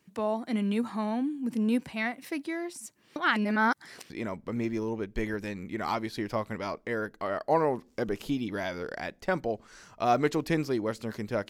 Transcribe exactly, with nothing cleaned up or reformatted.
in a new home with new parent figures. You know, but maybe a little bit bigger than, you know, obviously you're talking about Eric, or Arnold Ebiketie rather, at Temple. Uh, Mitchell Tinsley, Western Kentucky.